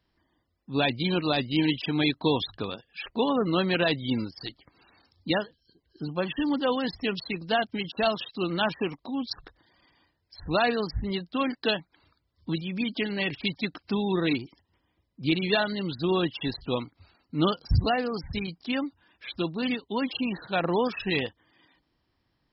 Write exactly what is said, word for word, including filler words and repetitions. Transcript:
Владимира Владимировича Маяковского, школа номер одиннадцать. Я с большим удовольствием всегда отмечал, что наш Иркутск славился не только удивительной архитектурой, деревянным зодчеством, но славился и тем, что были очень хорошие